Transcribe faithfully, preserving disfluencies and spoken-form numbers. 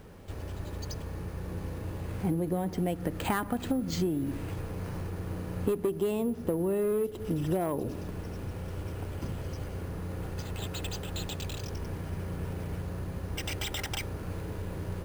And we're going to make the capital G. It begins the word go.